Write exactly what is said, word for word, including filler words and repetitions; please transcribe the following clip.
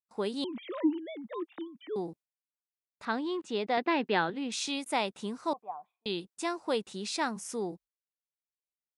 回应。唐英杰的代表律师在庭后表示，将会提上诉。